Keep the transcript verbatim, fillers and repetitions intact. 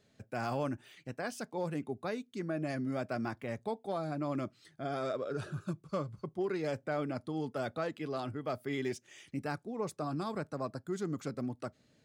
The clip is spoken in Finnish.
Tämä on. Ja tässä kohdin, kun kaikki menee myötämäkeä, koko ajan on ää, purjeet täynnä tuulta ja kaikilla on hyvä fiilis, niin tämä kuulostaa naurettavalta kysymykseltä, mutta